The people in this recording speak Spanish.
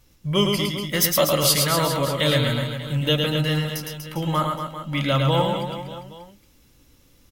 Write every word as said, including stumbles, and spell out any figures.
Buki es patrocinado por Element, Independent, Puma, Billabong